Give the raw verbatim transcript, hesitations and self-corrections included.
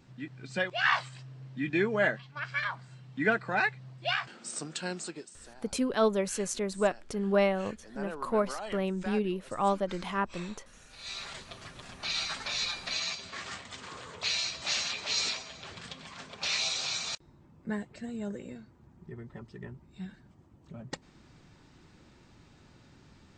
You say yes. You do? Where? At my house. You got crack? Yes. Sometimes I get sad. The two elder sisters wept and wailed, and, and of course blamed Beauty for all that had happened. Matt, can I yell at you? You having cramps again? Yeah. Go ahead.